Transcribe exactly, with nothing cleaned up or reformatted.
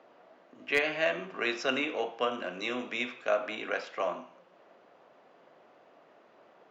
Jahiem recently opened a new Beef Galbi restaurant.